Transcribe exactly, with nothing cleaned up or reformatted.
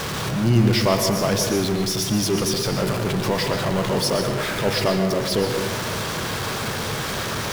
nie eine Schwarz- und Weiß-Lösung. Es ist nie so, dass ich dann einfach mit dem Vorschlaghammer drauf sage, draufschlage und sage, so,